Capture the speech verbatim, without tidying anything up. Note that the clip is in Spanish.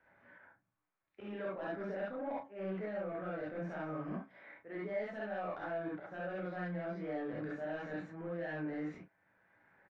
Y lo cual pues era como el creador lo había pensado, ¿no? Pero ya es al, al pasar de los años y al empezar a hacerse muy grandes